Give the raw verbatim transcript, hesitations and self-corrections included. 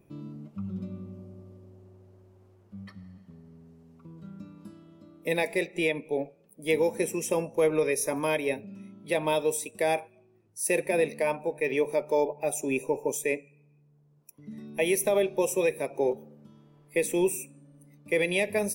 En aquel tiempo llegó Jesús a un pueblo de Samaria llamado Sicar, cerca del campo que dio Jacob a su hijo José. Allí estaba el pozo de Jacob. Jesús, que venía cansado